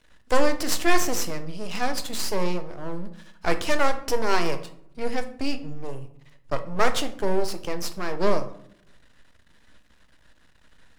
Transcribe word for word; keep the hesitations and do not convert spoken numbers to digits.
Though it distresses him, he has to say and own, I cannot deny it. You have beaten me, but much it goes against my will.